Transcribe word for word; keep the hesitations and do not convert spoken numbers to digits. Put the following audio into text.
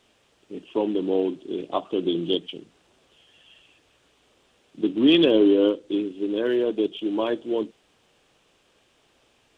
from the mold uh, after the injection. The green area is an area that you might want